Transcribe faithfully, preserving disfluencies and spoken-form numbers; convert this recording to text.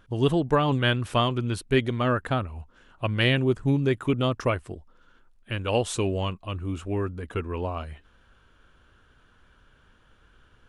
The little brown men found in this big Americano a man with whom they could not trifle, and also one on whose word they could rely.